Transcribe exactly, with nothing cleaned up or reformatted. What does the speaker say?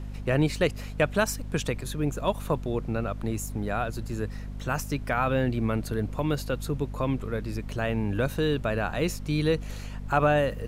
Ja, nicht schlecht. Ja, Plastikbesteck ist übrigens auch verboten dann ab nächstem Jahr. Also diese Plastikgabeln, die man zu den Pommes dazu bekommt oder diese kleinen Löffel bei der Eisdiele. Aber